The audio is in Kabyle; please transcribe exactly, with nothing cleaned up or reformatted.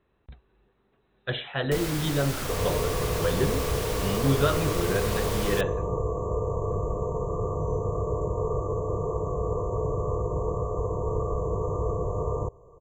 Acḥal ayagi la nxeṭṭeb wallen nnuda idurar n At Yiraten.